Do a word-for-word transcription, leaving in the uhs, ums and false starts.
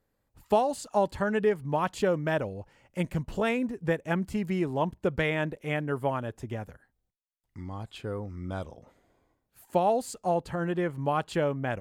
false alternative macho metal and complained that M T V lumped the band and Nirvana together. Macho metal. False alternative macho metal.